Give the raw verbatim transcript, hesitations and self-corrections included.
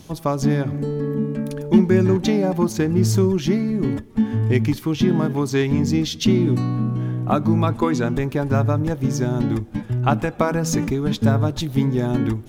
Vamos fazer. Um belo dia você me surgiu. Eu quis fugir, mas você insistiu. Alguma coisa bem que andava me avisando. Até parece que eu estava adivinhando.